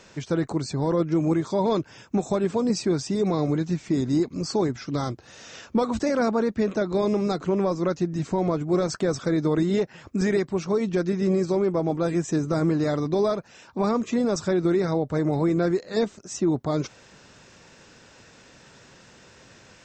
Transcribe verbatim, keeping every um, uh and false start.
بیشتر کرسی ها را جمهوری خواهان مخالفان سیاسی مأموریت فعلی صاحب شدند. با گفته رهبر پنتاگون اکنون وزارت دفاع مجبور است که از خریداری زیرپوش‌های جدید نظامی به مبلغ سیزده میلیارد دلار و همچنین از خریداری هواپیماهای نو اف سی و پنج